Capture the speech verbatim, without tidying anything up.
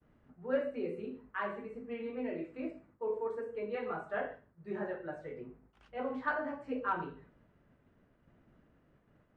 বইয়ের CSE ICDC preliminary fifth code forces কেন্ডিয়ান master দুই হাজার প্লাস রেটিং এবং সাথে থাকছে আমি